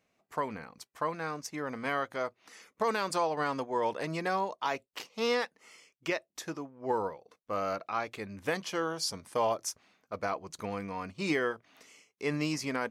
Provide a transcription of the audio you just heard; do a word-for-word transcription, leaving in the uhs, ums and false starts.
pronouns. Pronouns here in America, pronouns all around the world. And you know, I can't get to the world, but I can venture some thoughts about what's going on here in these United